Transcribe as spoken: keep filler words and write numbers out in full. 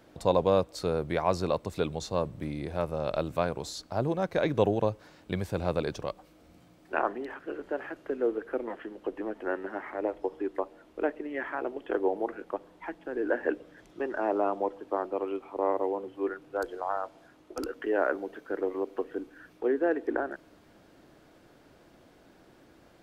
مطالبات بعزل الطفل المصاب بهذا الفيروس، هل هناك أي ضرورة لمثل هذا الإجراء؟ نعم، هي حقيقة حتى لو ذكرنا في مقدمتنا أنها حالات بسيطة، ولكن هي حالة متعبة ومرهقة حتى للأهل، من آلام وارتفاع درجة الحرارة ونزول المزاج العام والإقياء المتكرر للطفل. ولذلك الآن